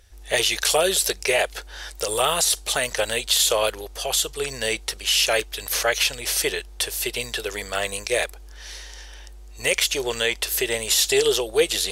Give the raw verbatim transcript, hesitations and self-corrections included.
As you close the gap, the last plank on each side will possibly need to be shaped and fractionally fitted to fit into the remaining gap. Next, you will need to fit any steelers or wedges